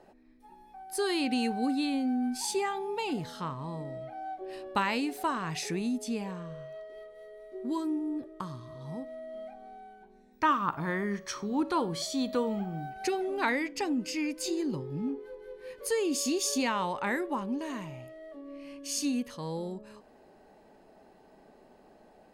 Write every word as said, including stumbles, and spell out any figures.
醉里吴音相媚好，白发谁家翁媪。大儿锄豆溪东，中儿正织鸡笼。最喜小儿王赖，溪头